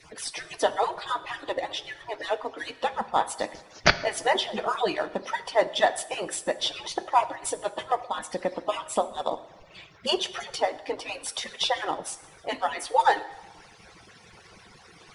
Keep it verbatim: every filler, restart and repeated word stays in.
Extrudes are no compounded engineering and medical-grade thermoplastic. As mentioned earlier, the printhead jets inks that change the properties of the thermoplastic at the voxel level. Each printhead contains two channels. In Rise one,